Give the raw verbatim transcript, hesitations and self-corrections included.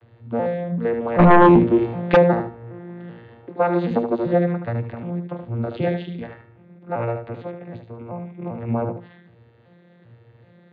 donde muere y quema. Igual esas cosas de mecánica muy profundas y ya, la verdad, pues en esto no, no me muevo.